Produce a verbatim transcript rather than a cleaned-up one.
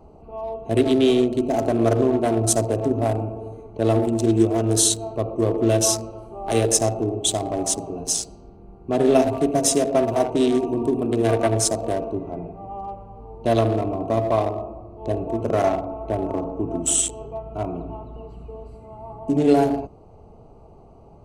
Hari ini kita akan merenungkan sabda Tuhan dalam Injil Yohanes bab dua belas ayat satu sampai sebelas. Marilah kita siapkan hati untuk mendengarkan sabda Tuhan. Dalam nama Bapa dan Putra dan Roh Kudus. Amin. Inilah